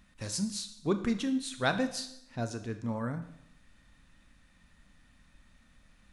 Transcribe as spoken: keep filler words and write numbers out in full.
Pheasants? Wood pigeons? Rabbits? hazarded Nora.